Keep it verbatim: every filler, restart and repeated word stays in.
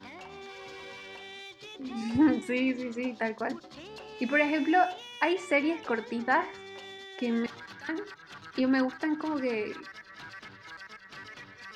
Sí, sí, sí, tal cual. Y por ejemplo, hay series cortitas que me gustan y me gustan como que